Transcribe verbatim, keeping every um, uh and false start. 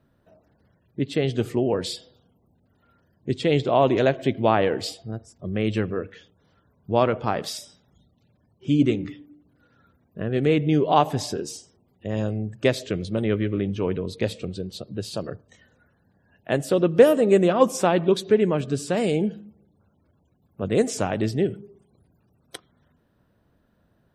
We changed the floors. We changed all the electric wires. That's a major work. Water pipes, heating. And we made new offices and guest rooms. Many of you will enjoy those guest rooms in this summer. And so the building in the outside looks pretty much the same, but the inside is new.